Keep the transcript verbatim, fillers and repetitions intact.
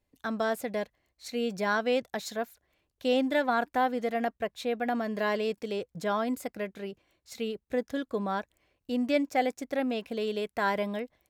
ambassador Shri Javed Ashraf, കേന്ദ്ര വാർത്താവിതരണ പ്രക്ഷേപണ മന്ത്രാലയത്തിലെ joint secretary Shri Prithul Kumar, Indian ചലച്ചിത്ര മേഖലയിലെ താരങ്ങൾ